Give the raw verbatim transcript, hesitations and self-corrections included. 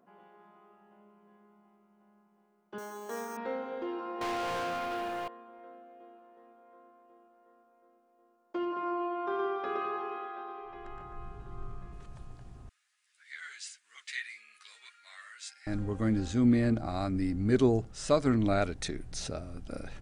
And we're going to zoom in on the middle southern latitudes. Uh, the